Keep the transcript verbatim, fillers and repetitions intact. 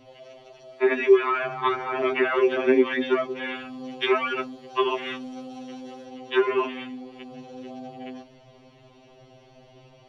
Anyway, I'm again telling myself, turn off, turn off.